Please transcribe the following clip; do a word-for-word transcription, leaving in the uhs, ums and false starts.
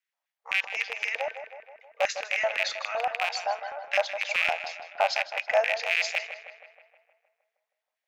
Martí Riera va estudiar a l'Escola Massana d'Arts Visuals, Arts Aplicades i Disseny.